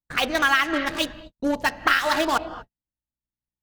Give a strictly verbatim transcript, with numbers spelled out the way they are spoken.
ใครที่จะมาร้านมึงนะให้กูจัดตาไว้ให้หมด